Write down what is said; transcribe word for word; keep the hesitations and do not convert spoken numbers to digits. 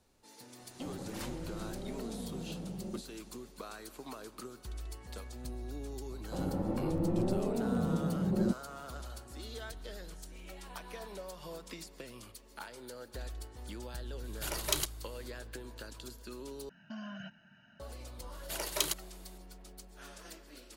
You was a good guy, you was such. We say goodbye for my blood. Tabuna, Tutona. See, I guess I cannot hold this pain. I know that you alone now. All your dream tattoos do.